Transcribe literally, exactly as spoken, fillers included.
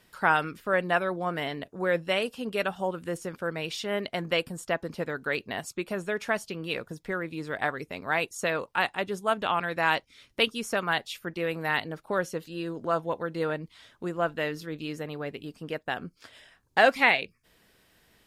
crumb for another woman where they can get a hold of this information and they can step into their greatness because they're trusting you, because peer reviews are everything, right? So I, I just love to honor that. Thank you so much for doing that. And of course, if you love what we're doing, we love those reviews any way that you can get them. Okay.